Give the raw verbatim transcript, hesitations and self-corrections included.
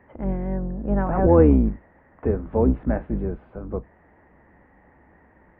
Um, you know, that's why the voice messages have